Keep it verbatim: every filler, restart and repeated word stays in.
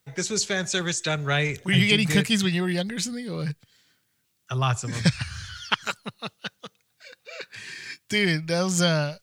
this was fan service done right. Were you getting cookies when you were younger or something? Or what? Uh, lots of them. Dude, that was uh